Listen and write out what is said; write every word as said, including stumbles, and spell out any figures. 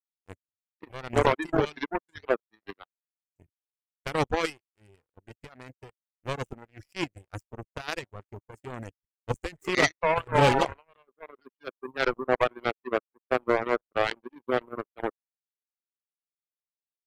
Allora, no, no, dico di molto di classifica. Però poi eh, obiettivamente loro sono riusciti a sfruttare qualche occasione offensiva. Sì, no, no, no, no, no, sono riusciti a segnare su una palla inattiva, sfruttando la nostra individuale, non stiamo